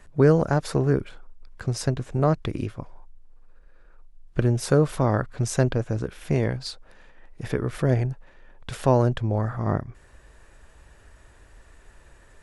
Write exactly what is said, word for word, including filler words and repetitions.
Will absolute consenteth not to evil, but in so far consenteth as it fears, if it refrain, to fall into more harm.